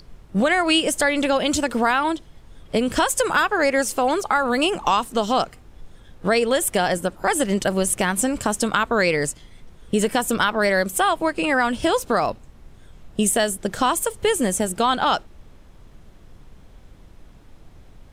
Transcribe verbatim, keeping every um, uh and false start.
Winter wheat is starting to go into the ground, and custom operators' phones are ringing off the hook. Ray Liska is the president of Wisconsin Custom Operators. He's a custom operator himself working around Hillsboro. He says the cost of business has gone up.